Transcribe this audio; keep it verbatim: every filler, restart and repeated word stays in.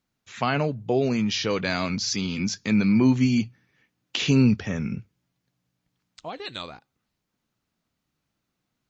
final bowling showdown scenes in the movie Kingpin. Oh, I didn't know that.